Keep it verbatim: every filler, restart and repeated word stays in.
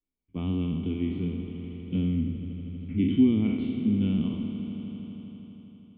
Ware unterwegs sind. Ähm, die Tour hat in der